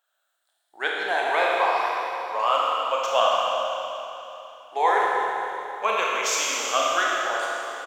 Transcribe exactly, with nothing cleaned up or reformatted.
Written and read by Ron McClung. Lord, when did we see you hungry or